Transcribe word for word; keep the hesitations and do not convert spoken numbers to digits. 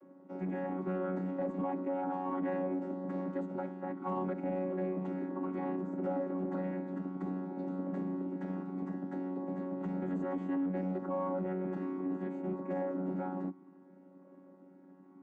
Together, it's like a holiday, just like that complicated against the wind. There's a session in the corner, musicians gather around.